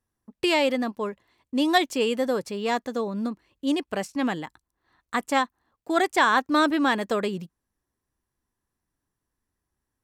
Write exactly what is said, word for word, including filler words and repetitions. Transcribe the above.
കുട്ടിയായിരുന്നപ്പോൾ നിങ്ങൾ ചെയ്തതോ ചെയ്യാത്തതോ ഒന്നും ഇനി പ്രശ്നമല്ല, അച്ഛാ. കുറച്ച് ആത്മാഭിമാനത്തോടെ ഇരി